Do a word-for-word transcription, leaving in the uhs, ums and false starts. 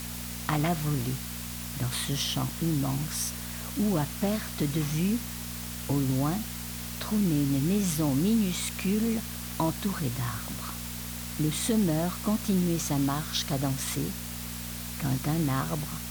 à la volée dans ce champ immense où, à perte de vue, au loin, trônait une maison minuscule entourée d'arbres. Le semeur continuait sa marche cadencée quand un arbre